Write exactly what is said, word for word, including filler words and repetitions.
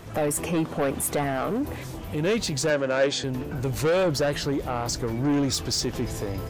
those key points down. In each examination, the verbs actually ask a really specific thing.